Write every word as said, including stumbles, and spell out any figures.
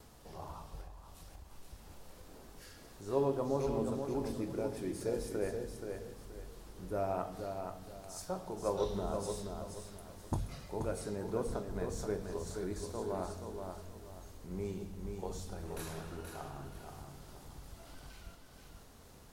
Iz ovoga možemo zaključiti, braćo i sestre, da svakoga od nas, koga se ne dotakne svetlost Hristova, mi ostajemo u tami.